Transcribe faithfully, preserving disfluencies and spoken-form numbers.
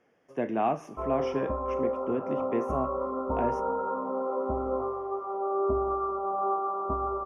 der Glasflasche schmeckt deutlich besser als